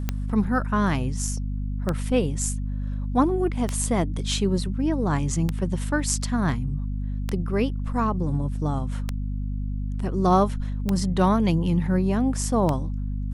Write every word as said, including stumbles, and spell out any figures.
From her eyes, her face, one would have said that she was realizing for the first time the great problem of love, that love was dawning in her young soul